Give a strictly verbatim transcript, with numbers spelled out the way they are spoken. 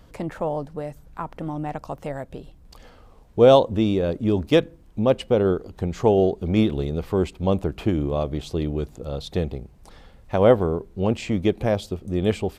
controlled with optimal medical therapy? Well, the, uh, you'll get much better control immediately in the first month or two, obviously, with uh, stenting. However, once you get past the, the initial